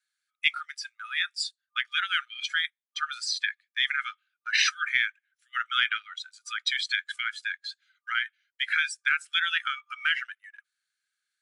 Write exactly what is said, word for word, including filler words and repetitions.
increments in millions. Like literally on Wall Street, term is a stick. They even have a, a shorthand for what a million dollars is. It's like two sticks, five sticks, right? Because that's literally a, a measurement unit.